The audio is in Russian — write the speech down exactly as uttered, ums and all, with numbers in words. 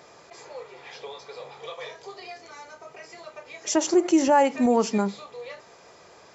шашлыки жарить можно.